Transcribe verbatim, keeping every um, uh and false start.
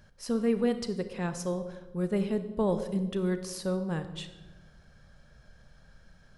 So they went to the castle where they had both endured so much.